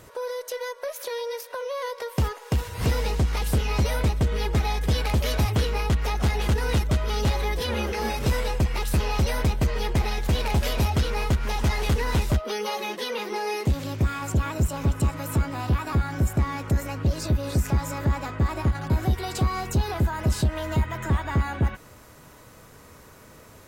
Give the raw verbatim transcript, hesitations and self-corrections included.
Буду тебя быстро и не вспомню это факт. Любит, так сильно любит, мне падает вида, вида, вида, как он ревнует, меня другим ревнует. Любит, так сильно любит, мне падает вида, вида, вида, как он ревнует, меня другим ревнует. Привлекаю взгляды, все хотят быть со мной рядом. Стоит узнать ближе, вижу слезы водопадом. Выключаю телефон, ищи меня по клабам.